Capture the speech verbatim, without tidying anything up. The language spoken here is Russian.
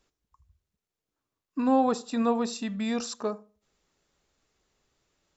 новости новосибирска